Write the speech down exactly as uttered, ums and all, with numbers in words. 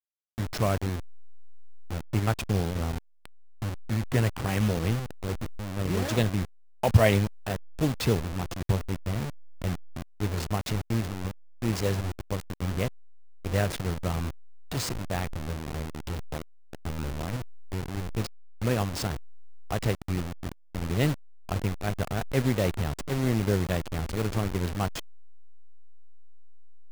you try to uh, be much more, um, you're going to cram more in. Like, in other words, yeah. you're going to be operating at full tilt as much as you possibly can, and with as much enthusiasm as you possibly can get, without sort of um, just sitting back and then maybe just like, um, for me, I'm the same. I take you to the end. I think I, I, every day counts. Every minute of every day counts. I've got to try and get as much